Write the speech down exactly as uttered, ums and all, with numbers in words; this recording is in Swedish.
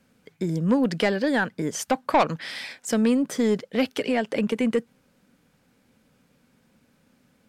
i Modgallerian i Stockholm. Så min tid räcker helt enkelt inte